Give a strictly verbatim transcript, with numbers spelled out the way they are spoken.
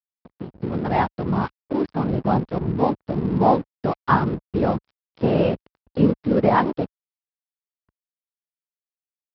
un reato, ma usa un linguaggio molto molto ampio che include anche